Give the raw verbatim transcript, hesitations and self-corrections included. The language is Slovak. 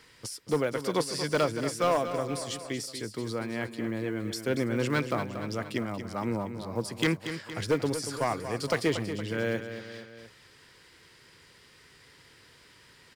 Dobre, tak toto si teraz vymyslel a teraz musíš prísť tu za nejakým, ja neviem, stredným manažmentom, alebo neviem za kým, alebo za mnou, alebo za hocikým, a že ten to musí schváliť. Je to tak tiež nie, že